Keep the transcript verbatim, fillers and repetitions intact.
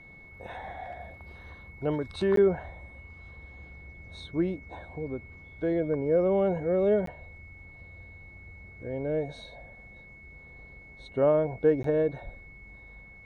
Number two, sweet, a little bit bigger than the other one earlier. Very nice. Strong, big head.